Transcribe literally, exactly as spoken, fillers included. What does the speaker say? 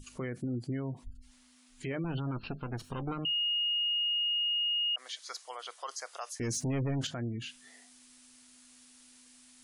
po jednym dniu wiemy, że na przykład jest problem. My się w zespole, że porcja pracy jest nie większa niż